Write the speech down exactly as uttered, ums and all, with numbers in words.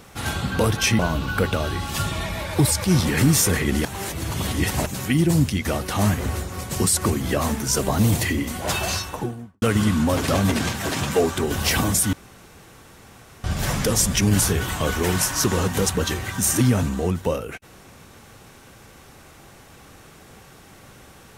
बर्छी कटारे, उसकी यही सहेलियां, ये वीरों की गाथाएं उसको याद ज़बानी थी। खूब लड़ी मर्दानी वो तो झांसी। दस जून से हर रोज सुबह दस बजे ज़ी अनमोल पर।